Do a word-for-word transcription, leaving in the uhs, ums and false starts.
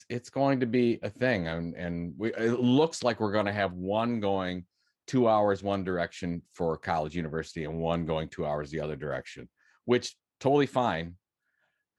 it's going to be a thing. And, and we, it looks like we're going to have one going two hours one direction for college, university, and one going two hours the other direction, which totally fine.